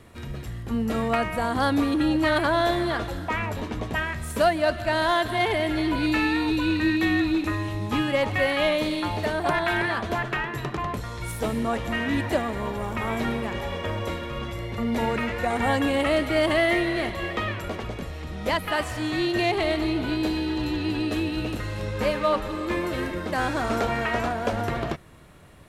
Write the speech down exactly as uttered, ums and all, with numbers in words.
のあざみがそよ風に揺れていたその人は森陰で優しげに手を振った